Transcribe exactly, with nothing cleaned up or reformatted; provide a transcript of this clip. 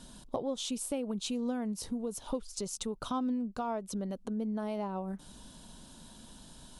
What will she say when she learns who was hostess to a common guardsman at the midnight hour?